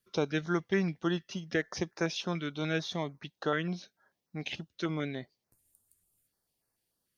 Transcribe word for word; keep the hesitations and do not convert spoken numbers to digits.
a développé une politique d'acceptation de donations en bitcoins, une crypto-monnaie.